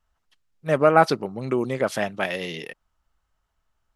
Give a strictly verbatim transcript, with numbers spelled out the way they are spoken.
เนี่ยว่าล่าสุดผมเพิ่งดูนี่กับแฟนไป